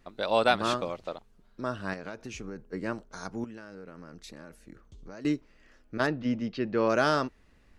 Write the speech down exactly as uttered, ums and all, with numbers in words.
به آدمش کار دارم. من حقیقتشو بهت بگم قبول ندارم همچین حرفیو، ولی من دیدی که دارم